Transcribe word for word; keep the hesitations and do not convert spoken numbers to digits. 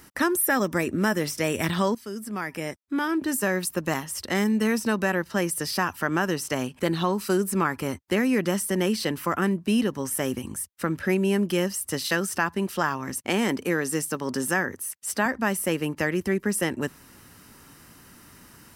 Come celebrate Mother's Day at Whole Foods Market. Mom deserves the best, and there's no better place to shop for Mother's Day than Whole Foods Market. They're your destination for unbeatable savings, from premium gifts to show-stopping flowers and irresistible desserts. Start by saving thirty-three percent with